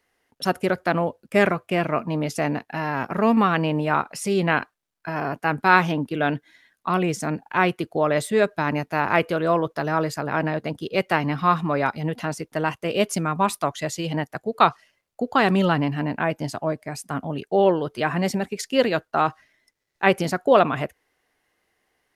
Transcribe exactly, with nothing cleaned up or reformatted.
Sä oot kirjoittanut Kerro kerro-nimisen ää, romaanin ja siinä ää, tämän päähenkilön Alisan äiti kuolee syöpään ja tämä äiti oli ollut tälle Alisalle aina jotenkin etäinen hahmo ja, ja nyt hän sitten lähtee etsimään vastauksia siihen, että kuka, kuka ja millainen hänen äitinsä oikeastaan oli ollut. Ja hän esimerkiksi kirjoittaa äitinsä kuolemahetken